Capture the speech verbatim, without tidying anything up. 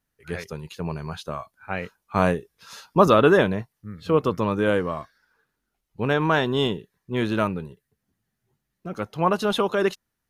ゲストに来てもらいました。はい。はい。まずあれだよね。うん、ショートとの出会いは、ごねんまえにニュージーランドに、なんか友達の紹介でき